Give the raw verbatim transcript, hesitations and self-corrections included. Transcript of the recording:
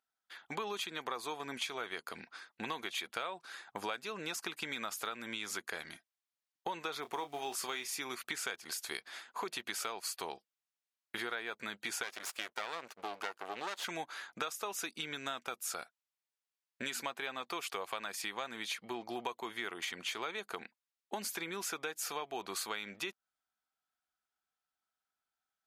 Был очень образованным человеком, много читал, владел несколькими иностранными языками. Он даже пробовал свои силы в писательстве, хоть и писал в стол. Вероятно, писательский талант Булгакову-младшему достался именно от отца. Несмотря на то, что Афанасий Иванович был глубоко верующим человеком, он стремился дать свободу своим детям